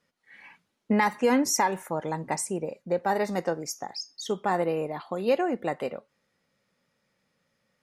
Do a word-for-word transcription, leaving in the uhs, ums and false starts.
Nació en Salford, Lancashire, de padres metodistas; su padre era joyero y platero.